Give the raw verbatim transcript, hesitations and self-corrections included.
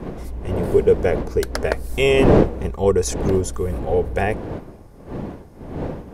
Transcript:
and you put the back plate back in, and all the screws going all back.